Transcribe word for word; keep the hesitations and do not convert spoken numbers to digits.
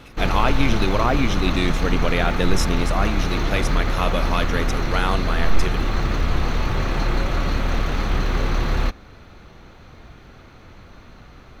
And I usually, what I usually do for anybody out there listening is I usually place my carbohydrates around my activity.